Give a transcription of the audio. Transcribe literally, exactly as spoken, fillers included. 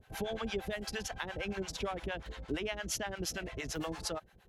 Former Juventus and England striker Leanne Sanderson is alongside